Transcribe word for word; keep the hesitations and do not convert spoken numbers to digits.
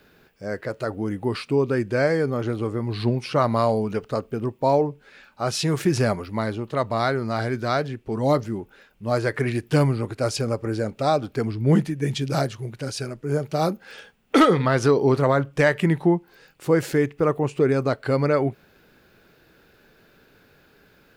é, Kataguri gostou da ideia, nós resolvemos juntos chamar o deputado Pedro Paulo, assim o fizemos, mas o trabalho, na realidade, por óbvio, nós acreditamos no que está sendo apresentado, temos muita identidade com o que está sendo apresentado, mas o, o trabalho técnico foi feito pela consultoria da Câmara. O